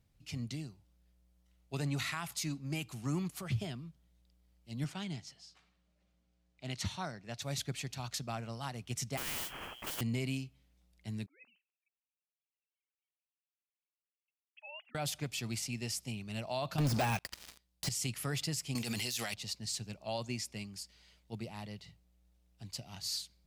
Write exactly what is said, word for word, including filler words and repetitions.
can do, well, then you have to make room for him in your finances. And it's hard. That's why scripture talks about it a lot. It gets down to the nitty and the throughout scripture, we see this theme, and it all comes back to seek first his kingdom and his righteousness so that all these things will be added unto us.